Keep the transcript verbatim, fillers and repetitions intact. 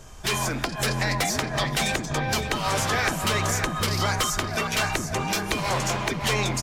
Listen, the X, I'm eating the bars, the snakes, the rats, the cats, the dogs, the games.